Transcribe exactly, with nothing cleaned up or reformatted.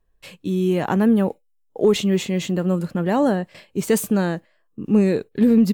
И она меня очень-очень-очень давно вдохновляла. Естественно, мы любим